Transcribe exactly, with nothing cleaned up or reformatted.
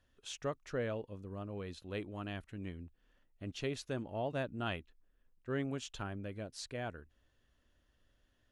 struck trail of the runaways late one afternoon and chased them all that night, during which time they got scattered.